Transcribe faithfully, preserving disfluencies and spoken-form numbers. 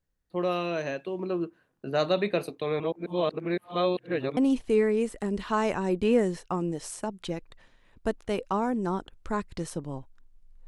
थोड़ा है तो मतलब ज्यादा भी कर सकता हूँ मैं, वो वो आदमी थोड़ा वो रह जाऊंगा। Many theories and high ideas on this subject, but they are not practicable.